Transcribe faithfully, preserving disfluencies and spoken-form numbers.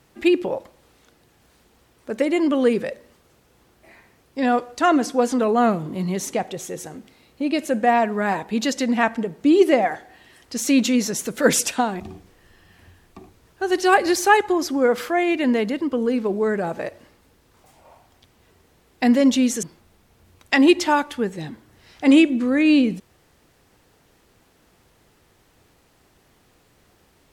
people. But they didn't believe it. You know, Thomas wasn't alone in his skepticism. He gets a bad rap. He just didn't happen to be there to see Jesus the first time. Well, the disciples were afraid and they didn't believe a word of it. And then Jesus, and he talked with them, and he breathed